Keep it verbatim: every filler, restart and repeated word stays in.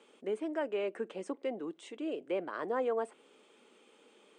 내 생각에 그 계속된 노출이 내 만화 영화